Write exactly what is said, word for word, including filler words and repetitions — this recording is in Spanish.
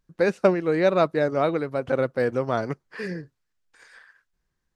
Pésame y lo diga rapeando, algo le falta respeto, mano.